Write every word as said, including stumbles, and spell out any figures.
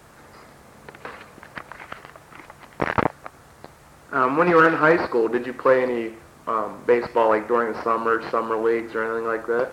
Um, when you were in high school, did you play any um, baseball, like during the summer, summer leagues or anything like that?